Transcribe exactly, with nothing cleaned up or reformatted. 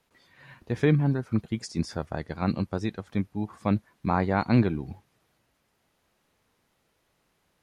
Der Film handelt von Kriegsdienstverweigerern und basiert auf dem Buch von Maya Angelou.